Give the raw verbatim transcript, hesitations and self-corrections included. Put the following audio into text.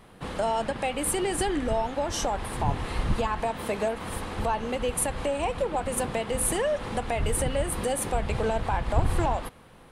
The pedicel is a long और short form. यहाँ पे आप फिगर वन में देख सकते हैं कि what is a pedicel. The pedicel is this particular part of flower.